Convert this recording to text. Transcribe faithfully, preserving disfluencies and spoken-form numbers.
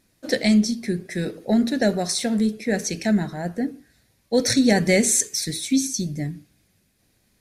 indique que, honteux d'avoir survécu à ses camarades, Othryadès se suicide.